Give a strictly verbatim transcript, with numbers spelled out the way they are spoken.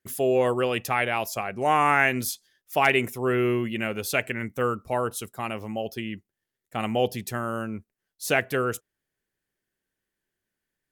for really tight outside lines, fighting through, you know, the second and third parts of kind of a multi, kind of multi-turn sectors.